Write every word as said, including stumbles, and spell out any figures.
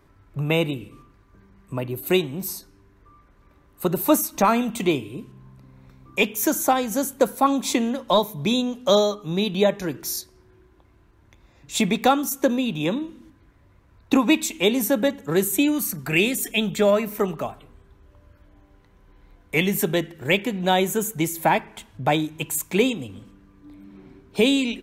Mary, my dear friends, for the first time today, exercises the function of being a mediatrix. She becomes the medium through which Elizabeth receives grace and joy from God. Elizabeth recognizes this fact by exclaiming, "Hail,